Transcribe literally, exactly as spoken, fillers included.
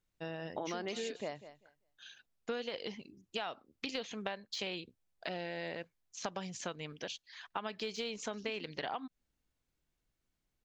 Ee, Ona ne çünkü şüphe. böyle ya biliyorsun ben şey e, sabah insanıyımdır ama gece insanı değilimdir ama